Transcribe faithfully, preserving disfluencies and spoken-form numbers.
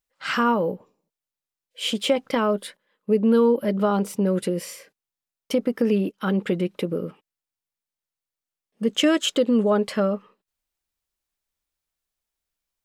How? She checked out with no advance notice, typically unpredictable. The church didn't want her.